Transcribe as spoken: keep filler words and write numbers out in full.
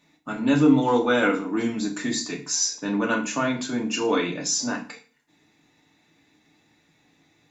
I'm never more aware of a room's acoustics than when I'm trying to enjoy a snack.